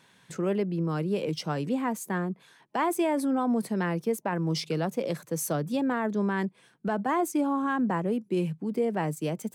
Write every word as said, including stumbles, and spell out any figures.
کنترل بیماری اچ آی وی هستند. بعضی از اونا متمرکز بر مشکلات اقتصادی مردمن و بعضی ها هم برای بهبود وضعیت